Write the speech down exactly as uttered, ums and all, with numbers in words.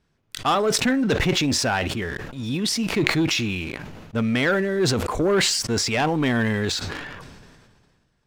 Uh, let's turn to the pitching side here. Yusei Kikuchi, the Mariners, of course, the Seattle Mariners.